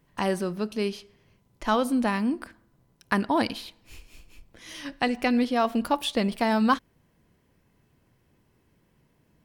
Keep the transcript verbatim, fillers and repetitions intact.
Also wirklich tausend Dank an euch. Weil ich kann mich ja auf den Kopf stellen, ich kann ja machen.